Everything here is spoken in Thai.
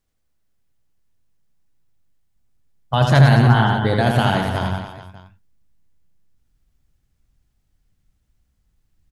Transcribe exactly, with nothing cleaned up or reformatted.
เพราะฉะนั้นมา Data Science ค่ะ